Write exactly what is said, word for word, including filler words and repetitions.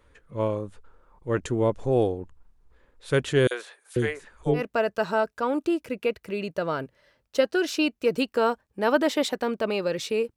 of or to uphold, such as faith, hope. परतः county cricket क्रीडितवान्। चतुरशीत्यधिक नवदशशतं तमे वर्षे